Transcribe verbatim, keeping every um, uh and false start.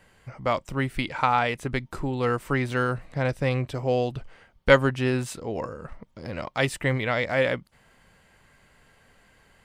about three feet high. It's a big cooler, freezer kind of thing to hold beverages or, you know, ice cream. You know, I, I